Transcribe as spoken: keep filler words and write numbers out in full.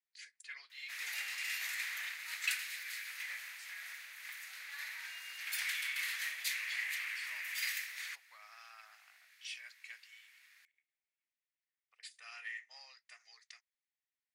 Te lo dico, questo qua cerca di prestare molta molta